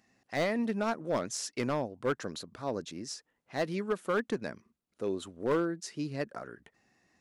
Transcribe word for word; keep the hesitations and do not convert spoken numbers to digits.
And not once in all Bertram's apologies had he referred to them, those words he had uttered.